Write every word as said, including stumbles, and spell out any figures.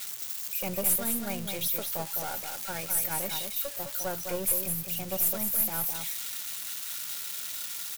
Cambuslang Rangers Football Club are a Scottish football club based in Cambuslang, South